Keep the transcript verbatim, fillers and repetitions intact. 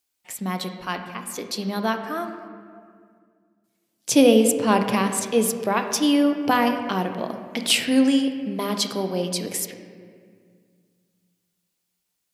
magic podcast at gmail dot com. Today's podcast is brought to you by Audible, a truly magical way to experience